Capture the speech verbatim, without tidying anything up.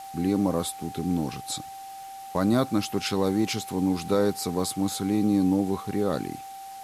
Проблемы растут и множатся. Понятно, что человечество нуждается в осмыслении новых реалий.